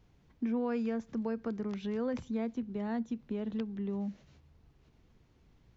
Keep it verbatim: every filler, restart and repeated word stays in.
джой я с тобой подружилась я тебя теперь люблю